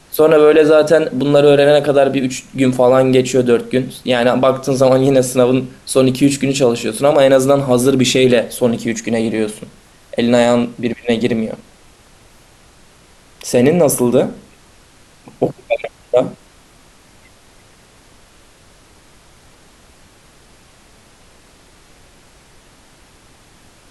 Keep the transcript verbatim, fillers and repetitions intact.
Sonra böyle zaten bunları öğrenene kadar bir üç gün falan geçiyor, dört gün. Yani baktığın zaman yine sınavın son iki üç günü çalışıyorsun ama en azından hazır bir şeyle son iki üç güne giriyorsun. Elin ayağın birbirine girmiyor. Senin nasıldı? Okul hayatında?